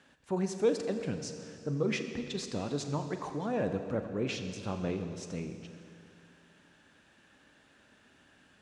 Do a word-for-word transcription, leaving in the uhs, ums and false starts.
For his first entrance, the motion picture star does not require the preparations that are made on the stage.